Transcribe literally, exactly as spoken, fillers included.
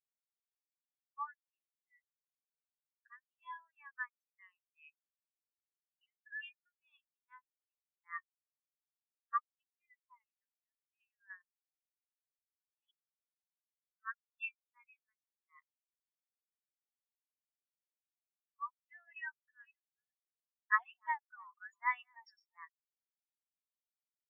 本日、神青山時代で行方不明になっていたはちじゅうだいの女性は無事発見されました。ご協力ありがとうございました。